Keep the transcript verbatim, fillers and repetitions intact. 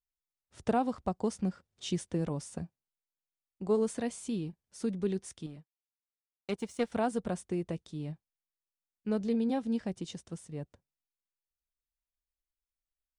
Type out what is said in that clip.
В травах покосных чистые росы. Голос России, судьбы людские. Эти все фразы простые такие. Но для меня в них отечество свет.